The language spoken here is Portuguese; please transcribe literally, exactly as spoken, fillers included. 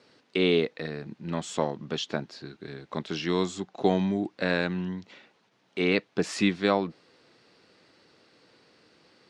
é uh, não só bastante uh, contagioso, como um, é passível